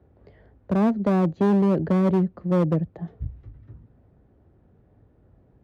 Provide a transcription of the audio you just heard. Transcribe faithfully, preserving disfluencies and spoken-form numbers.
правда о деле гарри квеберта